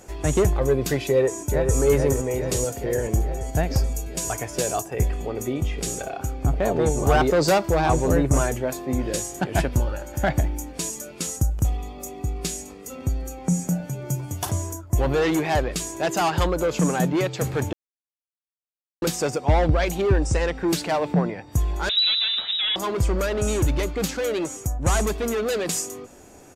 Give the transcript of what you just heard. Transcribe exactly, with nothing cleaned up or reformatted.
Thank you. I really appreciate it. You had an amazing, amazing look here. And thanks. Like I said, I'll take one of each. And uh, okay, I'll we'll wrap those up. We'll have I will leave my address for you to you know, ship them on out. All right. Well, there you have it. That's how a helmet goes from an idea to production. Does it all right here in Santa Cruz, California. I'm Helmets reminding you to get good training, ride within your limits,